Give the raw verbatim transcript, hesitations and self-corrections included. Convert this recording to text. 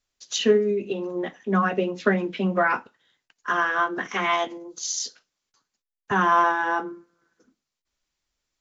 two in Nyabing, three in Pingrup, um, and um,